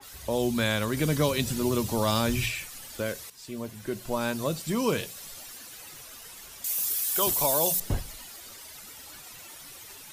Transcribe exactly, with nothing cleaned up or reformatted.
Oh man, are we gonna go into the little garage? That seemed like a good plan. Let's do it. Go, Carl.